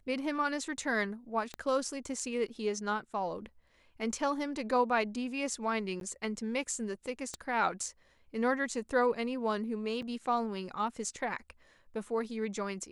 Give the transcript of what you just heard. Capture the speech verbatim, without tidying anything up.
Bid him on his return watch closely to see that he is not followed, and tell him to go by devious windings and to mix in the thickest crowds, in order to throw any one who may be following off his track before he rejoins you.